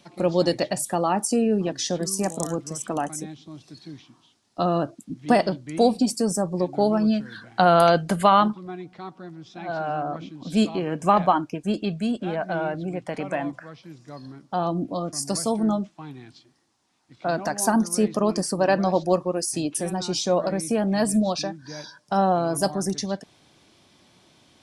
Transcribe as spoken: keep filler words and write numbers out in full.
проводити ескалацію, якщо Росія проводить ескалацію. Повністю заблоковані два, два банки – ві і бі і Military Bank. Стосовно так, санкцій проти суверенного боргу Росії. Це значить, що Росія не зможе запозичувати